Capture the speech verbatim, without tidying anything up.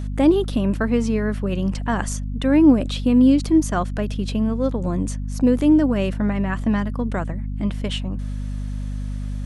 Then he came for his year of waiting to us, during which he amused himself by teaching the little ones, smoothing the way for my mathematical brother, and fishing.